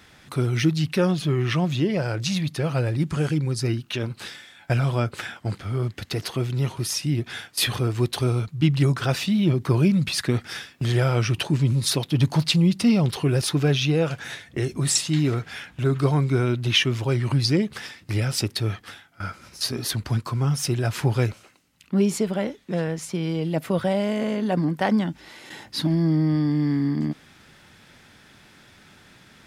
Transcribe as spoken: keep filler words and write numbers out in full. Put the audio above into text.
que jeudi quinze janvier à dix-huit heures à la librairie Mosaïque. Alors, on peut peut-être revenir aussi sur votre bibliographie, Corinne, puisqu'il y a, je trouve, une sorte de continuité entre La Sauvagière et aussi le gang des chevreuils rusés. Il y a cette, ce, ce point commun, c'est la forêt. Oui, c'est vrai. Euh, c'est la forêt, la montagne sont...